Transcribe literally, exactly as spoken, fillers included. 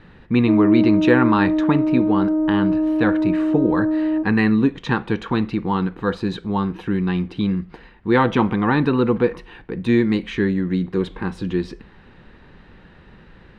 meaning we're reading Jeremiah twenty-one and thirty-four, and then Luke chapter twenty-one, verses one through nineteen. We are jumping around a little bit, but do make sure you read those passages.